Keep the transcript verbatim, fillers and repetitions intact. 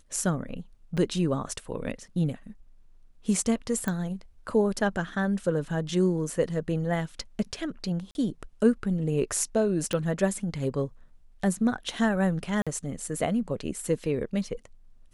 Sorry, but you asked for it, you know. He stepped aside, caught up a handful of her jewels that had been left, a tempting heap openly exposed on her dressing table, as much her own carelessness as anybody's, Sophia admitted.